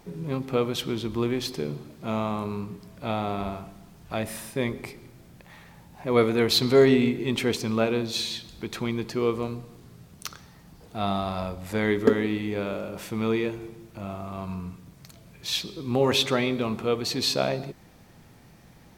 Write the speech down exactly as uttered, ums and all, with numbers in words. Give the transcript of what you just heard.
you know, Purvis was oblivious to. Um, uh, I think, however, there are some very interesting letters between the two of them. Uh, very, very uh, familiar. Um, more strained on Purvis's side.